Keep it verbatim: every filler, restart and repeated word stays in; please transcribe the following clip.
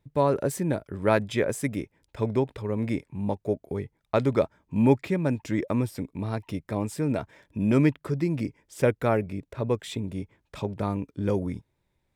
ꯔꯥꯖ꯭ꯌꯄꯥꯜ ꯑꯁꯤꯅ ꯔꯥꯖ꯭ꯌ ꯑꯁꯤꯒꯤ ꯊꯧꯗꯣꯛ ꯊꯧꯔꯝꯒꯤ ꯃꯀꯣꯛ ꯑꯣꯏ ꯑꯗꯨꯒ ꯃꯨꯈ꯭ꯌ ꯃꯟꯇ꯭ꯔꯤ ꯑꯃꯁꯨꯡ ꯃꯍꯥꯛꯀꯤ ꯀꯥꯎꯟꯁꯤꯜꯅ ꯅꯨꯃꯤꯠ ꯈꯨꯗꯤꯡꯒꯤ ꯁꯔꯀꯥꯔꯒꯤ ꯊꯕꯛꯁꯤꯡꯒꯤ ꯊꯧꯗꯥꯡ ꯂꯧꯏ꯫